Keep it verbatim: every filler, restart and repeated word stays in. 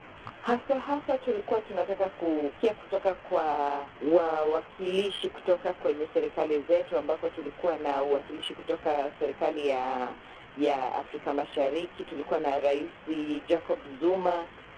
Hasa hasa tulikuwa tunataka kusikia kutoka kwa wawakilishi kutoka kwenye serikali zetu, ambapo tulikuwa na wawakilishi kutoka serikali ya ya Afrika Mashariki. Tulikuwa na Rais Jacob Zuma,